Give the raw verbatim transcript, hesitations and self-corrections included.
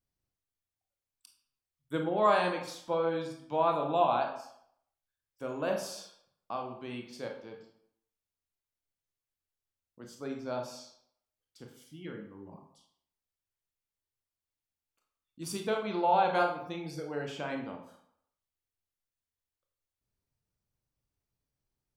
the more I am exposed by the light, the less I will be accepted. Which leads us to fearing the light. You see, don't we lie about the things that we're ashamed of?